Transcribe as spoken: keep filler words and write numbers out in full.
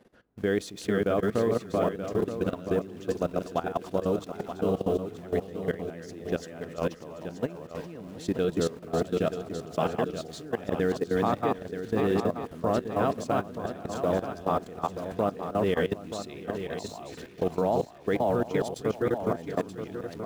very secure Velcro, but just let the flap close, so hold everything very nicely. Just gently. See those are adjusted sides, and there is a pocket. There is a front and outside installed pocket front of the area you see. Overall, great purchase.